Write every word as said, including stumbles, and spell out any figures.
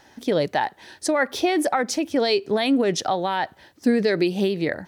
articulate that. So our kids articulate language a lot through their behavior.